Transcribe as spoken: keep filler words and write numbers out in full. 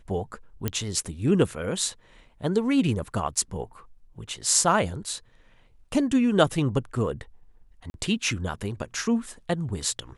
book, which is the universe, and the reading of God's book, which is science, can do you nothing but good, and teach you nothing but truth and wisdom.